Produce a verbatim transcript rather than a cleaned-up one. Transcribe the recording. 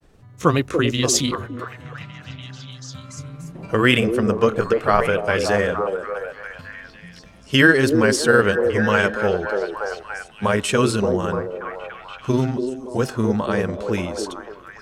from a previous year. A reading from the book of the prophet Isaiah. Here is my servant whom I uphold, my chosen one, whom with whom I am pleased.